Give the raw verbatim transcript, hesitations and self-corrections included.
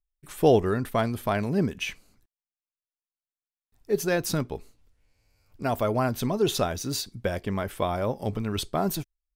folder and find the final image. It's that simple. Now if I wanted some other sizes, back in my file, open the responsive